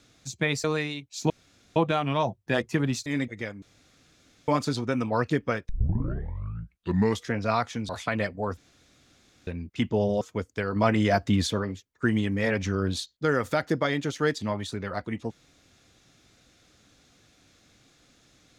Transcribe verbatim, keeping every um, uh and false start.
It's basically slow down at all. The activity standing again, nuances within the market, but the most transactions are high net worth. And people with their money at these sort of premium managers, they're affected by interest rates and obviously their equity.